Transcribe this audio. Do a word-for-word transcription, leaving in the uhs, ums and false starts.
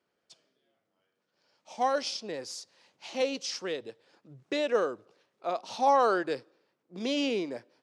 Harshness, hatred, bitter, uh, hard, mean,